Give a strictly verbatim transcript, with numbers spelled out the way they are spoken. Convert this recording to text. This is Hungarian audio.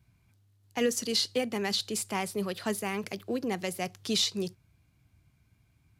Először is érdemes tisztázni, hogy hazánk egy úgynevezett kis nyit